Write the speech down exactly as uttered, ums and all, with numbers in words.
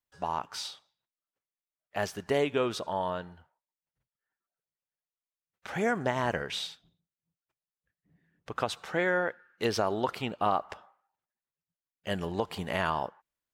box. As the day goes on, prayer matters because prayer is a looking up and a looking out.